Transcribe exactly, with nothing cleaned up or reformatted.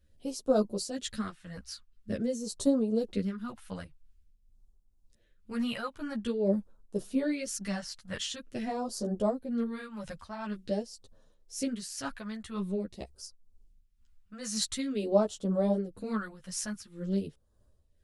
He spoke with such confidence that Missus Toomey looked at him hopefully. When he opened the door, the furious gust that shook the house and darkened the room with a cloud of dust seemed to suck him into a vortex. Missus Toomey watched him round the corner with a sense of relief.